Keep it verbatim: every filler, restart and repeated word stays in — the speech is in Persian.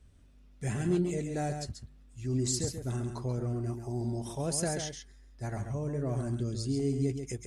به همین علت یونیسف و همکاران عام و خاصش در حال راه‌اندازی یک